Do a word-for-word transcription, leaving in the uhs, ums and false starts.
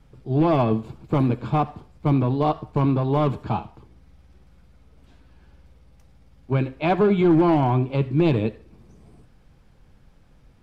love from the cup, from the, lo from the love cup. Whenever you're wrong, admit it.